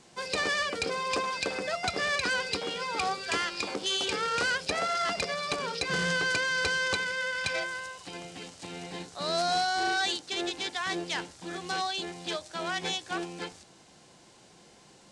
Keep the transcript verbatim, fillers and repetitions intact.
おーい、ちょいちょいちょいとあんちゃん、車を一丁買わねえか？